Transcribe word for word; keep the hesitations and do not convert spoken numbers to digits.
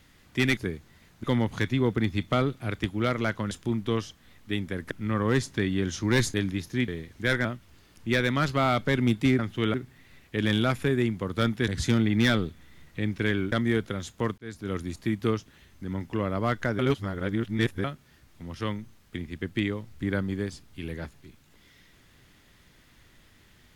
Tiene como objetivo principal articularla con los puntos de intercambio noroeste y el sureste del distrito de Arganza, y además va a permitir el enlace de importante conexión lineal entre el cambio de transportes de los distritos de Moncloa-Aravaca, de los agrarios como son Príncipe Pío, Pirámides y Legazpi.